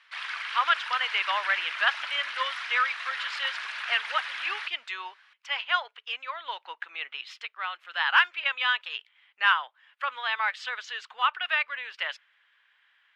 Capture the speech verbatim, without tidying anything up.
how much money they've already invested in those dairy purchases, and what you can do to help in your local communities. Stick around for that. I'm P M Yankee. Now, from the Landmark Services Cooperative Agri-News Desk.